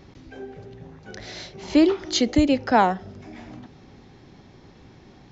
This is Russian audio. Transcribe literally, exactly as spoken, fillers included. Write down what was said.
фильм четыре ка